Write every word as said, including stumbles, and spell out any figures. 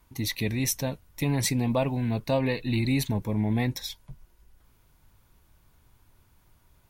antiizquierdista tienen sin embargo un notable lirismo por momentos.